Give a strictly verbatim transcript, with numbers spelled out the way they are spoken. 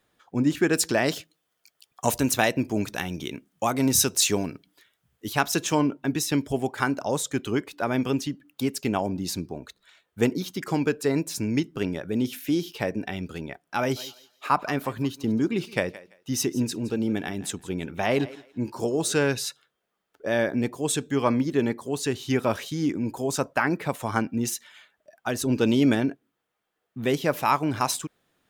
Und ich würde jetzt gleich auf den zweiten Punkt eingehen, Organisation. Ich habe es jetzt schon ein bisschen provokant ausgedrückt, aber im Prinzip geht es genau um diesen Punkt. Wenn ich die Kompetenzen mitbringe, wenn ich Fähigkeiten einbringe, aber ich habe einfach nicht die Möglichkeit, diese ins Unternehmen einzubringen, weil ein großes, äh, eine große Pyramide, eine große Hierarchie, ein großer Tanker vorhanden ist als Unternehmen. Welche Erfahrung hast du